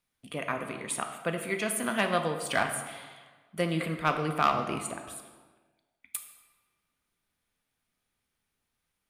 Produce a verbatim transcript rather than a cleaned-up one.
get out of it yourself. But if you're just in a high level of stress, then you can probably follow these steps.